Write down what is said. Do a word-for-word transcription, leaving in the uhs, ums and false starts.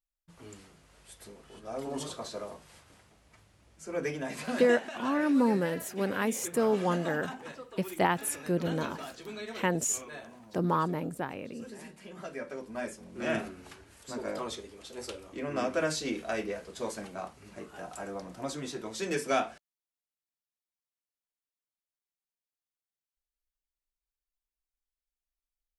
There are moments when I still wonder if that's good enough, hence the mom anxiety.